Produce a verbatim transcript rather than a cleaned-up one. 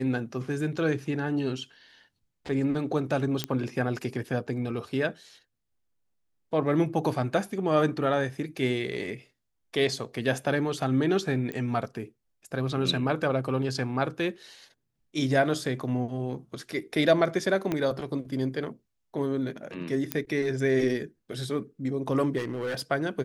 Entonces, dentro de cien años, teniendo en cuenta el ritmo exponencial al que crece la tecnología, por verme un poco fantástico, me voy a aventurar a decir que, que eso, que ya estaremos al menos en, en Marte. Estaremos al menos en Mm. Marte, habrá colonias en Marte y ya no sé, como, pues que, que ir a Marte será como ir a otro continente, ¿no? Como el, el que Mm. dice que es de, pues eso, vivo en Colombia y me voy a España, pues